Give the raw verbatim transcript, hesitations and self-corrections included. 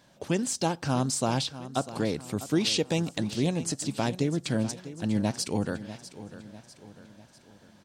Quince.com slash upgrade for free shipping and three sixty-five day returns on your next order.